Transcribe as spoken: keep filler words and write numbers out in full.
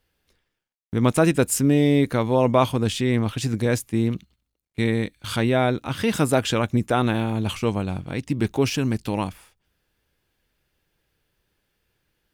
ומצאתי את עצמי כעבור ארבעה חודשים, אחרי שהתגייסתי, כחייל הכי חזק שרק ניתן היה לחשוב עליו. הייתי בכושר מטורף.